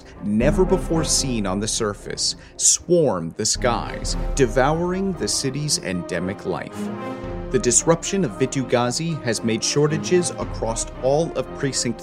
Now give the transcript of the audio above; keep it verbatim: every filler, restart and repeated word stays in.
never before seen on the surface, swarm the skies, devouring the city's endemic life. The disruption of Vitu Ghazi has made shortages across all of Precinct